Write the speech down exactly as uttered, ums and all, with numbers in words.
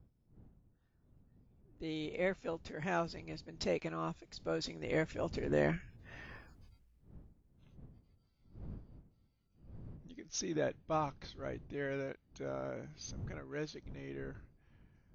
the air filter housing has been taken off, exposing the air filter there. You can see that box right there, that uh, some kind of resonator